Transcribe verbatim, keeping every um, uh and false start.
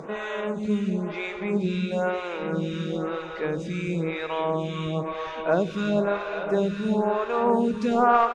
جبلا كثيرا أفلم تكونوا تعقلون